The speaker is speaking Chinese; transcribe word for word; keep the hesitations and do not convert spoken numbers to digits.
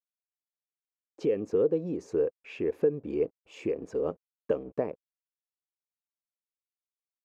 拣择的意思是分别、选择、等待。